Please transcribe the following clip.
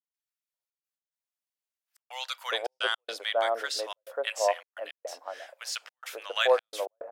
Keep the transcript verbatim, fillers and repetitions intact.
World According to Sound is made by Chris Hall and Sam Harnett, with support from the Lighthouse